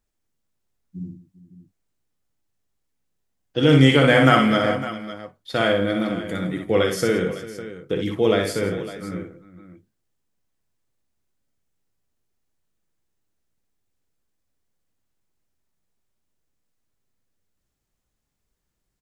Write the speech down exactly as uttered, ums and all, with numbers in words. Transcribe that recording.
อืมแต่เรื่องนี้ก็แนะนำนะครับใช่แนะนำเหมือนกัน Equalizer The Equalizer เออ